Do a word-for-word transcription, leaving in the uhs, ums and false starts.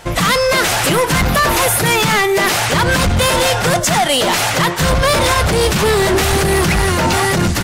क्यों बता है सयाना, या मैं तेरी गुजरिया, या तू मेरा दीवाना।